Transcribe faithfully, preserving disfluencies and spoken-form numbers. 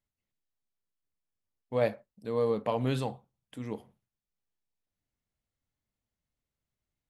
Ouais, ouais, ouais, parmesan, toujours.